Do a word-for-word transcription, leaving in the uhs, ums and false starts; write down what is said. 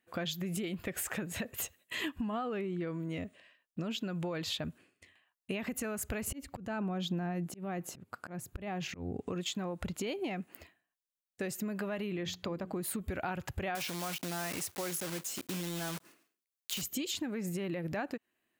каждый день, так сказать. Мало ее мне, нужно больше. Я хотела спросить, куда можно девать как раз пряжу ручного прядения. То есть мы говорили, что такую супер-арт пряжу можно использовать именно частично в изделиях, да?